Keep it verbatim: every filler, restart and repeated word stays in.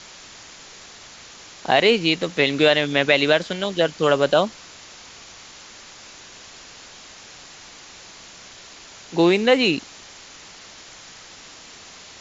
अरे ये तो फिल्म के बारे में मैं पहली बार सुन रहा हूँ, जरा थोड़ा बताओ। गोविंदा जी।